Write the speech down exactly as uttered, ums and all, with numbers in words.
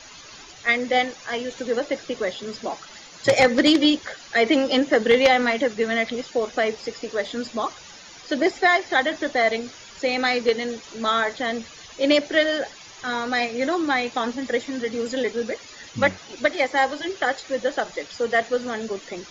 and then I used to give a sixty questions mock. So every week, I think in February, I might have given at least four, five, sixty questions mock. So this way I started preparing. Same I did in March, and in April, uh, my, you know, my concentration reduced a little bit. But, mm. but yes, I was in touch with the subject. So that was one good thing.